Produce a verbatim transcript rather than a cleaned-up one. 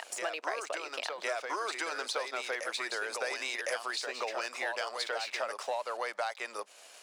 yeah, money price while you can. Yeah, Brewers doing themselves no favors either, as they need every single win here down the stretch to try to claw their way back into the